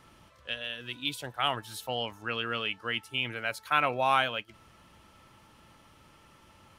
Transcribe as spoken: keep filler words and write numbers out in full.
uh, the Eastern Conference is full of really, really great teams, and that's kind of why, like,